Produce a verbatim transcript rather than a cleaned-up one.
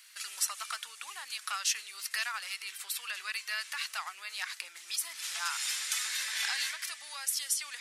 المصادقة دون نقاش يذكر على هذه الفصول الواردة تحت عنوان أحكام الميزانية. المكتب السياسي